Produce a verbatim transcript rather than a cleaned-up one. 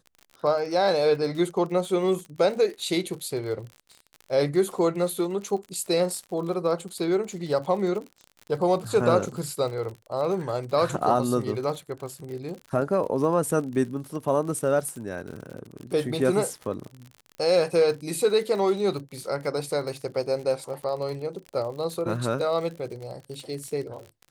Fa- Yani evet, el göz koordinasyonunuz, ben de şeyi çok seviyorum. El göz koordinasyonunu çok isteyen sporları daha çok seviyorum çünkü yapamıyorum. Yapamadıkça daha çok hırslanıyorum. Anladın mı? Hani daha çok yapasım Anladım. geliyor, daha çok yapasım geliyor. Kanka o zaman sen badminton'u falan da seversin yani. Çünkü yakın Badminton'ı, sporla. evet evet, lisedeyken oynuyorduk biz arkadaşlarla, işte beden dersine falan oynuyorduk da ondan sonra hiç Aha. devam etmedim yani. Keşke etseydim onu.